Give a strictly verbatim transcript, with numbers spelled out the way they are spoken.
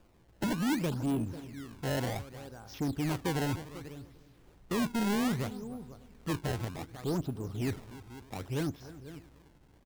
A vida dele era sempre uma cobrança. Entre uva, por causa da fonte do rio, Tagantes,